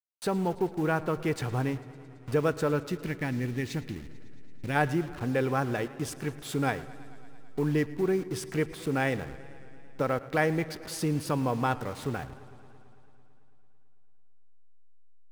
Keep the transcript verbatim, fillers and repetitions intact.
सम्मको कुरा त के छ भने जब चलचित्रका निर्देशकले राजीव खण्डेलवाललाई स्क्रिप्ट सुनाए, उनले पुरै स्क्रिप्ट सुनाएनन् तर क्लाइमेक्स सिनसम्म मात्र सुनाए।